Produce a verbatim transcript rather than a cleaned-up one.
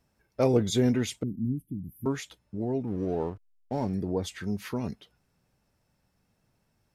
Alexander spent most of the First World War on the Western Front.